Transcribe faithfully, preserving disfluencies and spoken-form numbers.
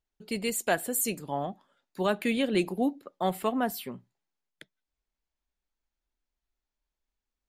doté d'espaces assez grands pour accueillir les groupes en formation.